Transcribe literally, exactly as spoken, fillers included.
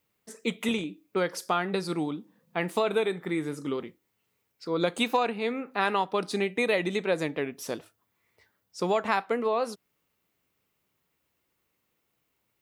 Italy to expand his rule and further increase his glory. So lucky for him, an opportunity readily presented itself. So what happened was,